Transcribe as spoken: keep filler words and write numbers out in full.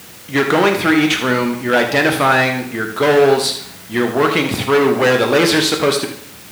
you're going through each room, you're identifying your goals, you're working through where the laser is supposed to